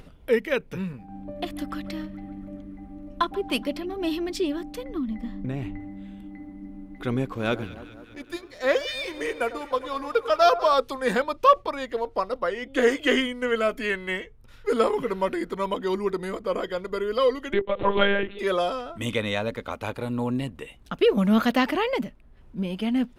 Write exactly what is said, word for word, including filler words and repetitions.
ඒක ඇත්ත. එතකොට අපි දිගටම මෙහෙම ජීවත් වෙන්න ඕනේද? නෑ. ක්‍රමයක් හොයාගන්න. ඉතින් ඇයි මේ නඩුව මගේ ඔලුවට කඩාපාතුනේ? හැම තප්පරයකම පන බයි ගහි ගහි ඉන්න වෙලා තියෙන්නේ. වෙලාවකට මට හිතනවා මගේ ඔලුවට මේව තරහා ගන්න බැරි වෙලා ඔලු ගෙඩිය පරවලයි කියලා. මේ ගැන යාලක කතා කරන්න ඕනේ නැද්ද? අපි මොනවා කතා කරන්නද? මේ ගැන